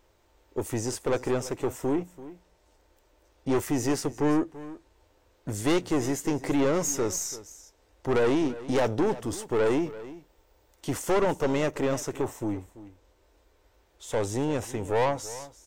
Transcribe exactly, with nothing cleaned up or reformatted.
Eu fiz isso pela criança que eu fui. E eu fiz isso por ver que existem crianças por aí e adultos por aí que foram também a criança que eu fui. Sozinha, sem voz,